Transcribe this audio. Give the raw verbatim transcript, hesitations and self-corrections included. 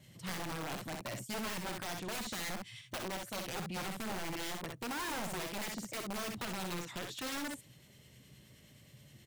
time in our life like this. You have your graduation that looks like a beautiful moment with the music, and it's just, it really pulls on those heartstrings.